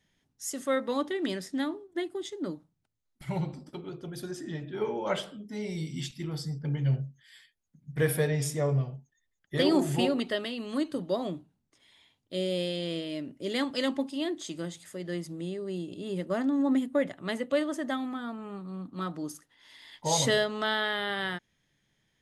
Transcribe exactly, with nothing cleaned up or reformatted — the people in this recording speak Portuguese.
Se for bom, eu termino. Se não, nem continuo. Pronto, eu eu também sou desse jeito. Eu acho que não tem estilo assim também não, preferencial não. Tem um Eu filme vou. também muito bom. É, Ele é, um- ele é um pouquinho antigo, acho que foi dois mil e... Ih, agora eu não vou me recordar. Mas depois você dá uma, uma busca. Qual o nome? Chama